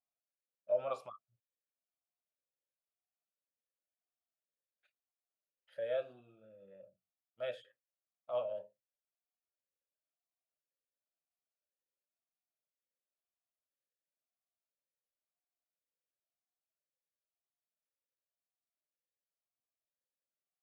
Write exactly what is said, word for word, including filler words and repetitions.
أول مرة أسمع. خيال. ماشي. آه، آه.